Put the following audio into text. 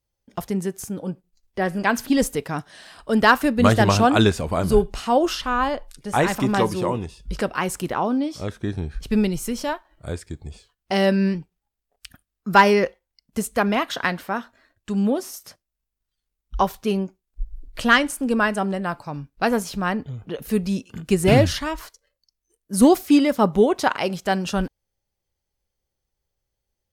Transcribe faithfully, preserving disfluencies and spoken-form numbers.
auf den Sitzen und da sind ganz viele Sticker. Und dafür bin Manche ich dann schon alles auf einmal. So pauschal. Das Eis einfach geht, glaube so, ich, auch nicht. Ich glaube, Eis geht auch nicht. Eis geht nicht. Ich bin mir nicht sicher. Eis geht nicht. Ähm, weil das, da merkst du einfach, du musst auf den kleinsten gemeinsamen Nenner kommen. Weißt du, was ich meine? Für die Gesellschaft so viele Verbote eigentlich dann schon